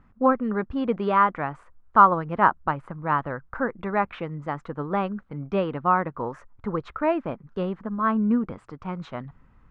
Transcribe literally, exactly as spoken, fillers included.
Wharton repeated the address, following it up by some rather curt directions as to the length and date of articles, to which Craven gave the minutest attention.